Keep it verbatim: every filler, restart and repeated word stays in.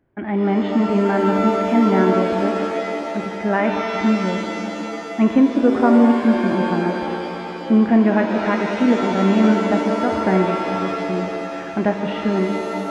An einen Menschen, den man noch nicht kennenlernen durfte und es vielleicht tun will. Ein Kind zu bekommen liegt nicht in unserer Macht. Nun können wir heutzutage vieles unternehmen, dass es doch seinen Weg zurückzieht. Und das ist schön.